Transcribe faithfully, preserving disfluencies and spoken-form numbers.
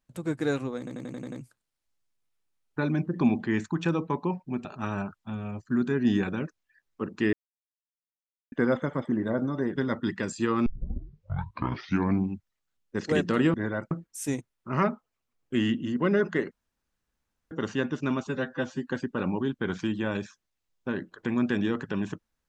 ¿Tú qué crees, Rubén? Realmente como que he escuchado poco a, a Flutter y a Dart, porque te da esa facilidad, ¿no? De, de la aplicación, aplicación de Web, escritorio de Dart. sí. Ajá. Y, y bueno, que, pero sí, antes nada más era casi, casi para móvil, pero sí ya es, eh, tengo entendido que también se